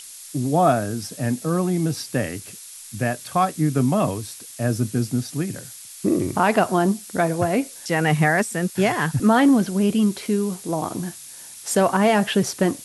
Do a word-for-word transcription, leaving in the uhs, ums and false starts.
was an early mistake that taught you the most as a business leader? Hmm. I got one right away. Jenna Harrison. Yeah. Mine was waiting too long. So I actually spent